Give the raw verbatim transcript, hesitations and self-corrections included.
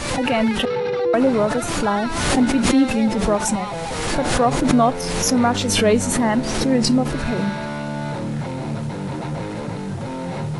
Again, early workers fly and beat deeply into Brock's neck, but Brock did not so much as raise his hand to rid him of the pain.